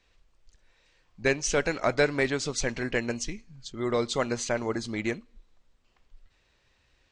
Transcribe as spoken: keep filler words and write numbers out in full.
Then certain other measures of central tendency. So we would also understand what is median.